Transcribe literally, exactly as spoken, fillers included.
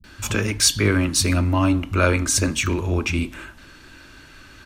After experiencing a mind-blowing sensual orgy,